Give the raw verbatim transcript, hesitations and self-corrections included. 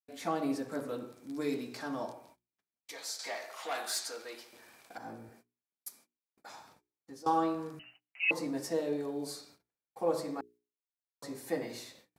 Chinese equivalent really cannot just get close to the um, design, quality materials, quality, quality finish